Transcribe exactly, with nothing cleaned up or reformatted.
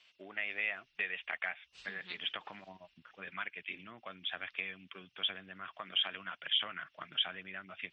una idea de destacar. Es uh-huh. decir, esto es como un poco de marketing, ¿no? Cuando sabes que un producto se vende más cuando sale una persona, cuando sale mirando hacia